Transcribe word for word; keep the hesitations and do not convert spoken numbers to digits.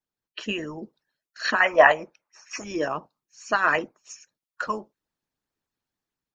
ciw, chaeau, suo, saets, cowp.